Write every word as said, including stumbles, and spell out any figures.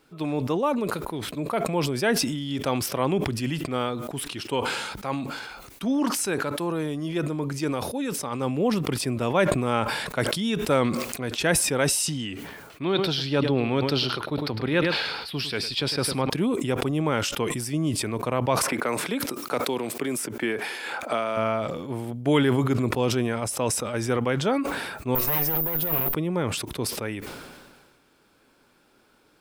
Думал, да ладно, как, ну как можно взять и там страну поделить на куски, что там Турция, которая неведомо где находится, она может претендовать на какие-то части России. Ну, это же, я думаю, ну, это же какой-то бред. Слушайте, а сейчас я смотрю, я понимаю, что, извините, но Карабахский конфликт, которым, в принципе, в более выгодном положении остался Азербайджан, но за Азербайджаном мы понимаем, что кто стоит.